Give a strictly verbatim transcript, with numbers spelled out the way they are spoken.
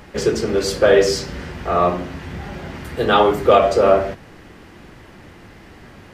Exits in this space, um, and now we've got uh,